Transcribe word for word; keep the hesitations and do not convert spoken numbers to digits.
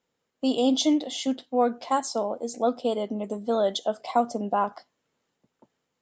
The ancient Schuttborg Castle is located near the village of Kautenbach.